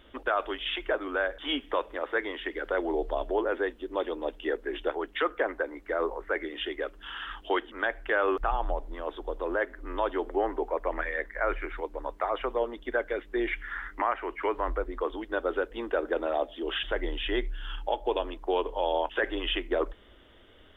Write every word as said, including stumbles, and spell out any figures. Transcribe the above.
Tehát, hogy sikerül-e kiiktatni a szegénységet Európából, ez egy nagyon nagy kérdés, de hogy csökkenteni kell a szegénységet, hogy meg kell támadni azokat a legnagyobb gondokat, amelyek elsősorban a társadalmi kirekesztés, másodszorban pedig az úgynevezett intergenerációs szegénység, akkor, amikor a szegénységgel